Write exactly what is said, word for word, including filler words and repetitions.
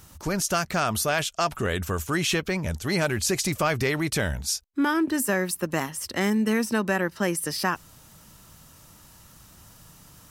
Quince.com slash upgrade for free shipping and three sixty-five day returns. Mom deserves the best, and there's no better place to shop.